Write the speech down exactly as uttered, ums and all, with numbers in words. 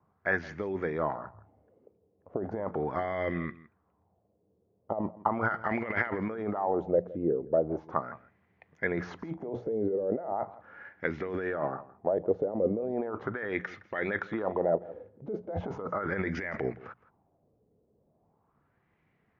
as though they are. For example, um, I'm, I'm, I'm going to have a million dollars next year by this time. And they speak those things that are not as though they are, right? They'll say, I'm a millionaire today, by next year I'm going to have, just, that's just a, an example.